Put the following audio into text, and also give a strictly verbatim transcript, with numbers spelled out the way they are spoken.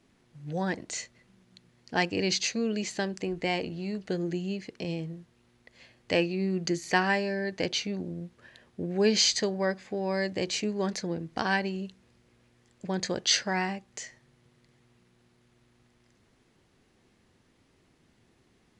want. Like it is truly something that you believe in, that you desire, that you wish to work for, that you want to embody, want to attract.